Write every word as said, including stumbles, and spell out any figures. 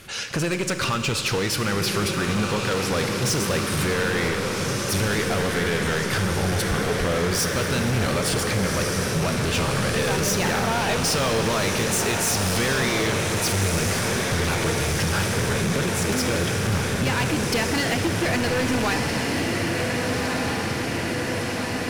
Because I think it's a conscious choice. When I was first reading the book, I was like, this is like very, it's very elevated, very kind of almost purple prose. But then, you know, that's just kind of like what the genre is. Yeah. yeah. So like, it's it's very, it's very like elaborately and dramatically written, but it's it's good. Yeah, I could definitely, I think there, another reason why